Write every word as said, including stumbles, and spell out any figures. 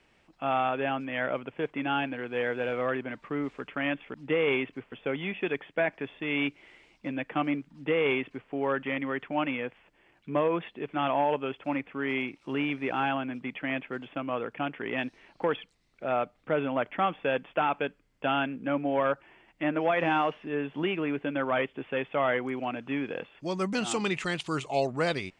uh, down there of the fifty-nine that are there that have already been approved for transfer days before. So you should expect to see in the coming days before January twentieth, most, if not all, of those twenty-three leave the island and be transferred to some other country. And, of course, uh, President-elect Trump said, stop it, done, no more. And the White House is legally within their rights to say, sorry, we want to do this. Well, there have been um, so many transfers already.